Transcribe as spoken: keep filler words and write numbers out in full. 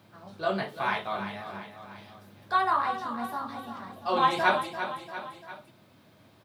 แล้วไหนไฟล์ตอนนี้ก็รอไอทีมาซ่อมให้สิคะเอาดีครับดีครับดีครับ